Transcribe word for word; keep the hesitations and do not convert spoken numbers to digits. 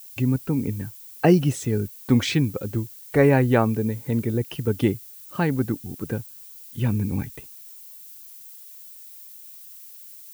ꯒꯤ ꯃꯇꯨꯡ ꯏꯟꯅ ꯑꯩꯒꯤ ꯁꯦꯜ ꯇꯨꯡꯁꯤꯟꯕ ꯑꯗꯨ ꯀꯌꯥ ꯌꯥꯝꯗꯅ ꯍꯦꯟꯒꯠꯂꯛꯈꯤꯕꯒꯦ ꯍꯥꯏꯕꯗꯨ ꯎꯕꯗ ꯌꯥꯝꯅ ꯅꯨꯡꯉꯥꯏꯇꯦ꯫